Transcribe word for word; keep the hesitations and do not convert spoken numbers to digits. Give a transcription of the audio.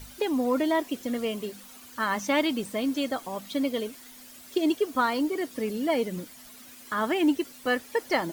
എൻ്റെ modular kitchen വേണ്ടി ആശാരി ഡിസൈൻ ചെയ്ത ഓപ്ഷനുകളിൽ എനിക്ക് ഭയങ്കര ത്രില്ലായിരുന്നു. അവ എനിക്ക് പെർഫെക്റ്റ് ആണ്.